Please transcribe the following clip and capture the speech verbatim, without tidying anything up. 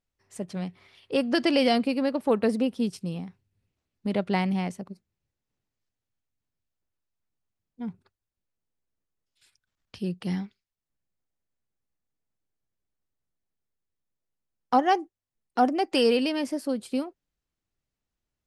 सच में। एक दो तो ले जाऊं क्योंकि मेरे को फोटोज भी खींचनी है। मेरा प्लान है ऐसा कुछ। हाँ, ठीक है। और ना और ना तेरे लिए मैं ऐसे सोच रही हूँ।